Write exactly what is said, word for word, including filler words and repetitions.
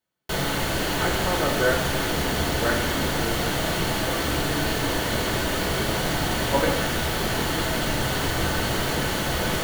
I try my best. Right. Okay.